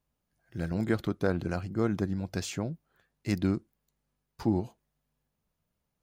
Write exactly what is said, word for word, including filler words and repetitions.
La longueur totale de la rigole d'alimentation est de pour